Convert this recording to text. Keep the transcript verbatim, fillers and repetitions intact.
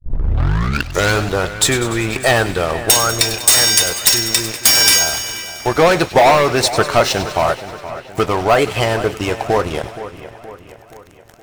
And a two-E and a one-E and a two-E and a... We're going to borrow this percussion part for the right hand of the accordion.